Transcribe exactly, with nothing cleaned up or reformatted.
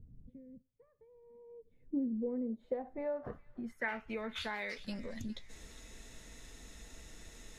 Savage, who was born in Sheffield, South Yorkshire, England.